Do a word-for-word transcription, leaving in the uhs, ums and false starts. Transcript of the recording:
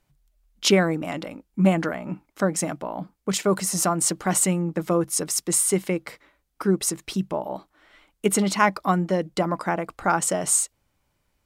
gerrymandering, for example, which focuses on suppressing the votes of specific groups of people. It's an attack on the democratic process.